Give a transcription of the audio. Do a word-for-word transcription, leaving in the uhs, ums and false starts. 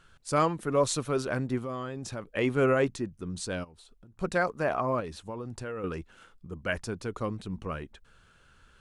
Some philosophers and divines have evarated themselves, and put out their eyes voluntarily, the better to contemplate.